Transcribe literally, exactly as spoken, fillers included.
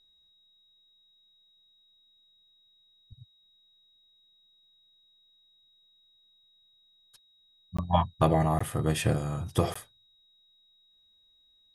طبعا طبعا عارفه يا باشا، تحفه.